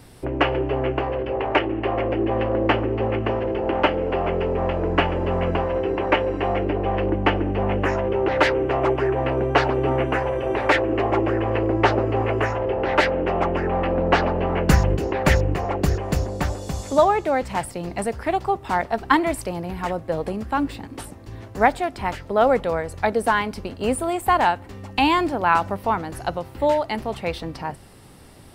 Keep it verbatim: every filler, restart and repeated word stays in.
Blower door testing is a critical part of understanding how a building functions. RetroTech blower doors are designed to be easily set up and allow performance of a full infiltration test.